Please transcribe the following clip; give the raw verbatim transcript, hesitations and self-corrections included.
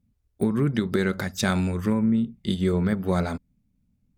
Urudi obedo ka camo Rommy i yo me bwolo.